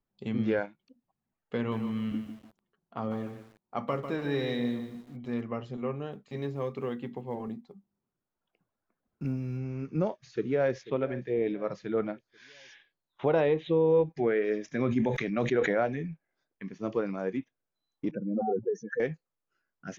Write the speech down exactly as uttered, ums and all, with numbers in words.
Em, Ya. pero, mm, a ver, aparte de, del Barcelona, ¿tienes a otro equipo favorito? Mm, no, sería solamente el Barcelona. Fuera de eso, pues tengo equipos que no quiero que ganen, empezando por el Madrid y terminando por el P S G.